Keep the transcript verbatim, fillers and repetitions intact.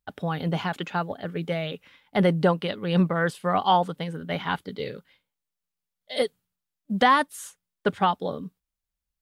a point and they have to travel every day and they don't get reimbursed for all the things that they have to do. It, that's the problem.